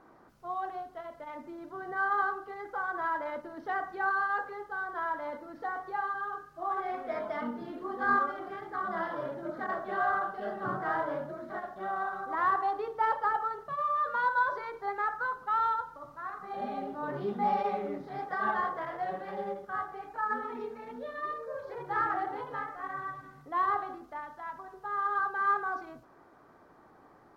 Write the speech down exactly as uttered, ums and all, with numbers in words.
On était un petit bonhomme que s'en allait tout châtillard, que s'en allait tout châtillard. On était un petit bonhomme que s'en allait tout châtillard, que s'en allait tout châtillard. L'avait dit à sa bonne femme, maman j'étais ma pauvre, pour frapper quand l'hiver, coucher tard la tête levée, frapper quand l'hiver vient, coucher tard le matin. L'avait dit à sa bonne femme, maman j'étais